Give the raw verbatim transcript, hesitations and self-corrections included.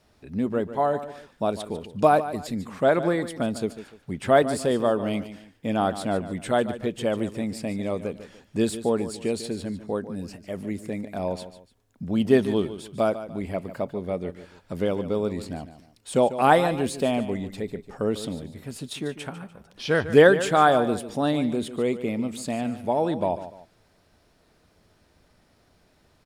Newbury Park, a lot of schools. But it's incredibly expensive. We tried to save our rink in Oxnard. We tried to pitch everything saying, you know, that this sport is just as important as everything else. We did lose, but we have a couple of other availabilities now. So I understand where you take it personally because it's your child. Sure. Their child is playing this great game of sand volleyball.